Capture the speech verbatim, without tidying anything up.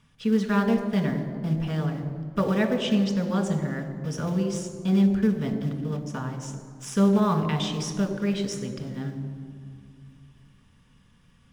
She was rather thinner and paler, but whatever change there was in her was always an improvement in Philip's eyes, so long as she spoke graciously to him.